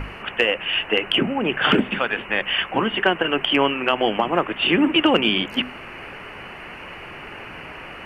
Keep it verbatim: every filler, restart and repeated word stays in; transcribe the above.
で今日に関してはですね、この時間帯の気温がもう間もなくじゅうにどに